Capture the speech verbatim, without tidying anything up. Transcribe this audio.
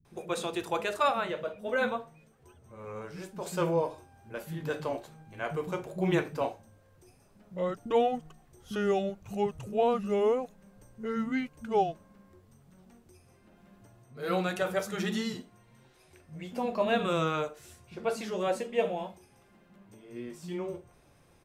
Pour patienter trois quatre heures, il hein, n'y a pas de problème. Hein. Euh, juste pour savoir, la file d'attente, il y en a à peu près pour combien de temps? Attente, c'est entre trois heures et huit ans. Mais on n'a qu'à faire ce que j'ai dit. huit ans quand même, euh, je sais pas si j'aurai assez de bière moi. Hein. Et sinon,